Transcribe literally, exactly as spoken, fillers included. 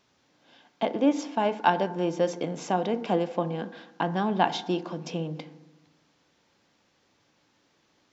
at least five other blazes in Southern California are now largely contained